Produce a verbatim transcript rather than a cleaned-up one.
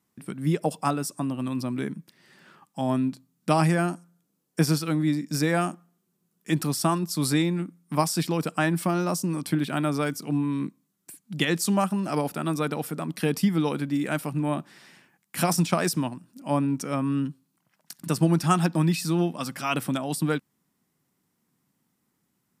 wird, wie auch alles andere in unserem Leben. Und daher ist es irgendwie sehr interessant zu sehen, was sich Leute einfallen lassen. Natürlich einerseits, um Geld zu machen, aber auf der anderen Seite auch verdammt kreative Leute, die einfach nur krassen Scheiß machen. Und ähm, das momentan halt noch nicht so, also gerade von der Außenwelt,